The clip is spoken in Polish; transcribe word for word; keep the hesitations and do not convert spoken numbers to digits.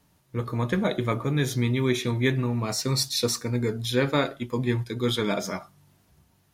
"Lokomotywa i wagony zmieniły się w jedną masę strzaskanego drzewa i pogiętego żelaza."